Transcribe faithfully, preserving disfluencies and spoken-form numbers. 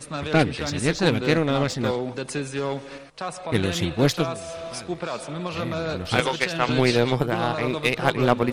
Tanto, sería se debatieron nada más y nada que los impuestos. Algo que está muy de moda en, en, en la política.